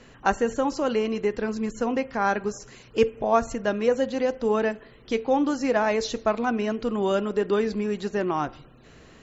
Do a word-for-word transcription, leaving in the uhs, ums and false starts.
a sessão solene de transmissão de cargos e posse da mesa diretora que conduzirá este Parlamento no ano de dois mil e dezenove.